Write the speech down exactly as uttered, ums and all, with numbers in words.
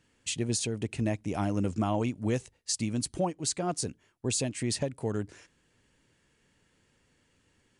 The initiative has served to connect the island of Maui with Stevens Point, Wisconsin, where Century is headquartered.